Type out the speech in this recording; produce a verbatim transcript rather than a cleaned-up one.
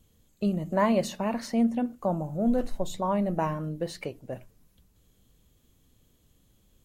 Yn it nije soarchsintrum komme hûndert folsleine banen beskikber.